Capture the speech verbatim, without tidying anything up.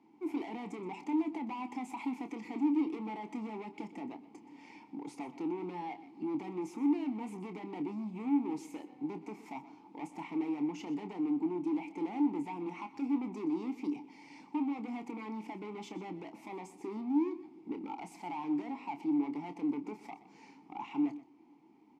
في الأراضي المحتلة تبعتها صحيفة الخليج الإماراتية وكتبت: مستوطنون يدنسون مسجد النبي يونس بالضفة وسط حماية مشددة من جنود الاحتلال بزعم حقهم الديني فيه، ومواجهات عنيفة بين شباب فلسطيني مما أسفر عن جرحى في مواجهات بالضفة وحملة